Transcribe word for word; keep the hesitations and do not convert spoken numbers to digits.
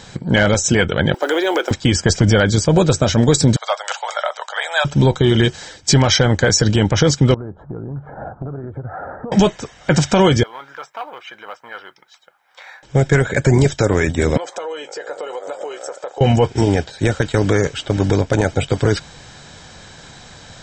расследования. Поговорим об этом в Киевской студии «Радио Свобода» с нашим гостем, депутатом Верховной Рады Украины от блока Юлии Тимошенко Сергеем Пашинским. Добрый вечер, Георгий. Добрый вечер. Вот это второе дело. Он стало вообще для вас неожиданностью? Ну, во-первых, это не второе дело. Но второе, те, которые вот находятся в таком вот... Нет, я хотел бы, чтобы было понятно, что происходит.